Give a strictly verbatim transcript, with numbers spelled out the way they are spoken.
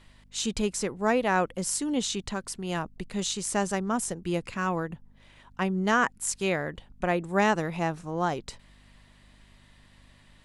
She takes it right out as soon as she tucks me up because she says I mustn't be a coward. I'm not scared, but I'd rather have the light.